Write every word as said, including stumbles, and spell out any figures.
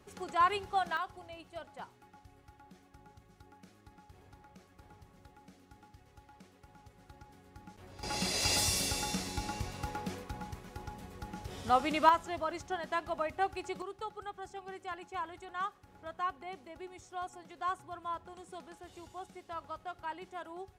पुजारीଙ୍କ नाकु नै चर्चा। नवीन निवास में वरिष्ठ नेता बैठक किसी गुरुत्वपूर्ण प्रसंग में चली आलोचना। प्रताप देव, देवी मिश्र, संजू दास वर्मा, अतनु सब्यसाची उपस्थित। गत काली